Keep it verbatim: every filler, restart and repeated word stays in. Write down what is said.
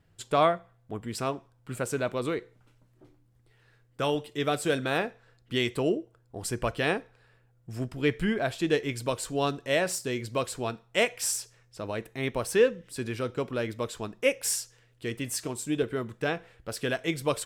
producteur, moins puissante, plus facile à produire. Donc, éventuellement, bientôt, on ne sait pas quand, vous ne pourrez plus acheter de Xbox One S, de Xbox One X. Ça va être impossible. C'est déjà le cas pour la Xbox One X, qui a été discontinuée depuis un bout de temps, parce que la Xbox